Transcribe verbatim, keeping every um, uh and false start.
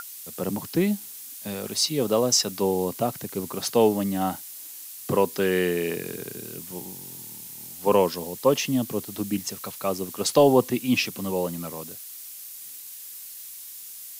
перемогти, Росія вдалася до тактики використовування проти ворожого оточення, проти тубільців Кавказу, використовувати інші поневолені народи.